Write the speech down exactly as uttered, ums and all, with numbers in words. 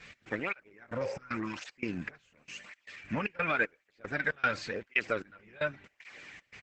española, que ya roza los cien casos. Mónica Álvarez, se acercan las eh, fiestas de Navidad.